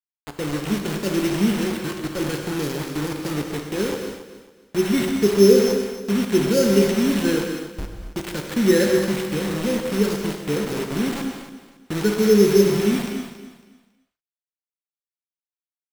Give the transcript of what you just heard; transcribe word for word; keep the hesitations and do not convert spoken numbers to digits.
L'église, on parle de l'église, on parle de l'ensemble des chrétiens. L'église propose, celui que donne l'église, c'est sa prière au Christian, une bonne prière au Christian dans l'église. Nous appelons aujourd'hui